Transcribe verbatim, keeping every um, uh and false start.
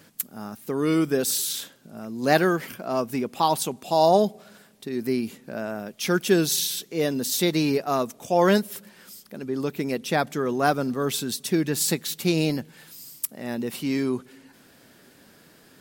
uh, through this uh, letter of the Apostle Paul to the uh, churches in the city of Corinth. Going to be looking at chapter eleven, verses two to sixteen. And if you